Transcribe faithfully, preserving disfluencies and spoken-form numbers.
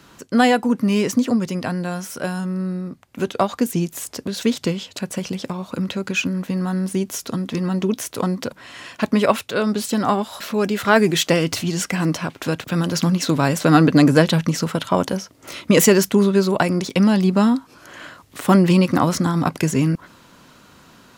Naja gut, nee, ist nicht unbedingt anders. Ähm, wird auch gesiezt. Ist wichtig tatsächlich auch im Türkischen, wen man siezt und wen man duzt. Und hat mich oft ein bisschen auch vor die Frage gestellt, wie das gehandhabt wird, wenn man das noch nicht so weiß, wenn man mit einer Gesellschaft nicht so vertraut ist. Mir ist ja das Du sowieso eigentlich immer lieber, von wenigen Ausnahmen abgesehen.